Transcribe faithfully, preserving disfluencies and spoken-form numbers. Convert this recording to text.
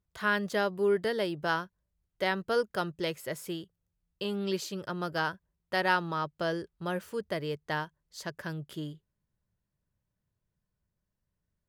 ꯊꯥꯟꯖꯚꯨꯔꯗ ꯂꯩꯕ temple complex ꯑꯁꯤ ꯏꯪ ꯂꯤꯁꯤꯡ ꯑꯃꯒ ꯇꯔꯥꯃꯥꯄꯜ ꯃꯔꯐꯨꯇꯔꯦꯠꯇ ꯁꯛꯈꯪꯈꯤ꯫